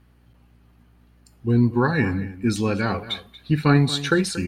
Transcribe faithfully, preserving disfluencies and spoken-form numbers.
When Brian is let out, he finds Tracy.